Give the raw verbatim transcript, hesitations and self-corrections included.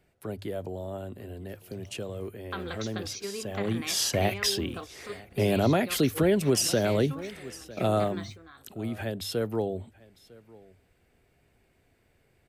Frankie Avalon and Annette Funicello, and her name is Sally Saxey. And I'm actually friends with Sally. Um, we've had several